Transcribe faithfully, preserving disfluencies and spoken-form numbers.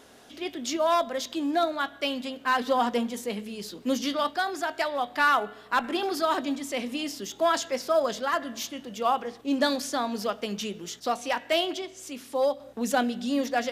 de obras que não atendem às ordens de serviço. Nos deslocamos até o local, abrimos ordem de serviços com as pessoas lá do distrito de obras e não somos atendidos. Só se atende se for os amiguinhos da